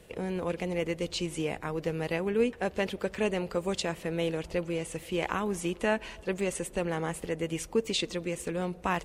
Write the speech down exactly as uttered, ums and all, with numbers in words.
în organele de decizie a U D M R-ului, pentru că credem că vocea femeilor trebuie să fie auzită, trebuie să stăm la masele de discuții și trebuie să luăm parte